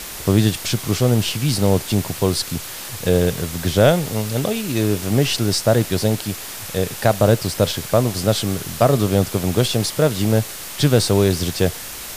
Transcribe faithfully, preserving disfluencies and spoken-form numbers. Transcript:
powiedzieć, przypruszonym siwizną odcinku Polski w grze. No i w myśl starej piosenki kabaretu starszych panów z naszym bardzo wyjątkowym gościem sprawdzimy, czy wesołe jest życie